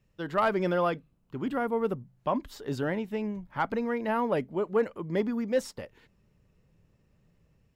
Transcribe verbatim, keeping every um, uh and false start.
they're driving and they're like, did we drive over the bumps? Is there anything happening right now? Like, when, when maybe we missed it.